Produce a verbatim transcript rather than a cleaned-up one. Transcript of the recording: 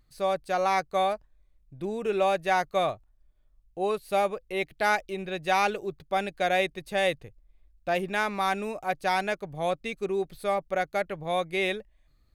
सँ चला कऽ दूर लऽ जा कऽ, ओ सब एकटा इन्द्रजाल उत्पन्न करैत छथि, तहिना मानू अचानक भौतिक रूपसँ प्रकट भऽ गेल।